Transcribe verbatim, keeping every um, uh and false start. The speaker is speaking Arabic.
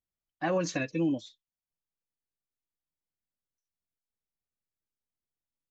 اول سنتين ونص.